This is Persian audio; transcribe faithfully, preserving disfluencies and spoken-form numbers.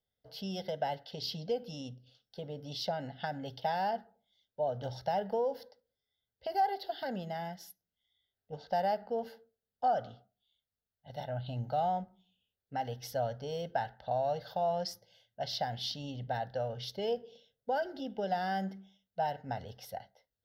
تیغ برکشیده دید که به دیشان حمله کرد، با دختر گفت پدر تو همین است؟ دخترک گفت آری. و در آن هنگام ملکزاده بر پای خاست و شمشیر برداشته بانگی بلند بر ملک زد.